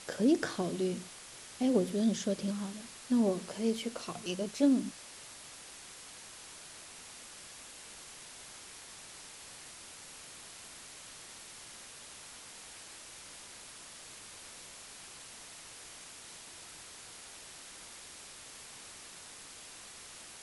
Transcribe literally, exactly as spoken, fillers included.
可以考虑。哎，我觉得你说挺好的，那我可以去考一个证。